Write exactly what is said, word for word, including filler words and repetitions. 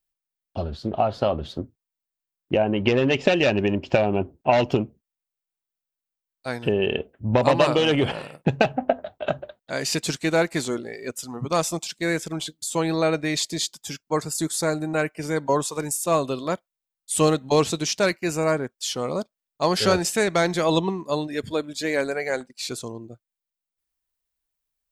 alırsın, arsa alırsın. Yani geleneksel yani benimki tamamen. Altın. Aynen. Ee, babadan Ama böyle gö- e, işte Türkiye'de herkes öyle yatırım yapıyordu. Aslında Türkiye'de yatırımcılık son yıllarda değişti. İşte Türk borsası yükseldiğinde herkese borsadan hisse aldırdılar. Sonra borsa düştü, herkes zarar etti şu aralar. Ama şu an Evet. ise bence alımın alın- yapılabileceği yerlere geldik işte sonunda.